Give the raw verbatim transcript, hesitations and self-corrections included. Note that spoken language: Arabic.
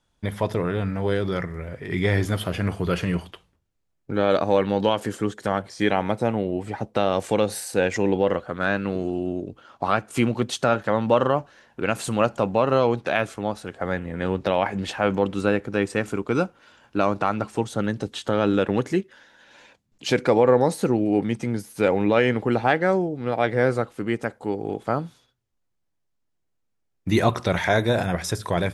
يعني في فترة قليلة ان هو يقدر يجهز نفسه عشان يخوض عشان يخطب. لا لا، هو الموضوع فيه فلوس كتير كتير عامة، وفي حتى فرص شغل بره كمان و... وحاجات فيه ممكن تشتغل كمان بره بنفس المرتب بره وانت قاعد في مصر كمان. يعني وانت لو واحد مش حابب برضه زي كده يسافر وكده، لا انت عندك فرصة ان انت تشتغل ريموتلي شركة بره مصر، وميتينجز اونلاين وكل حاجة، ومن على جهازك في بيتك، وفاهم. دي اكتر حاجة انا بحسسكوا عليها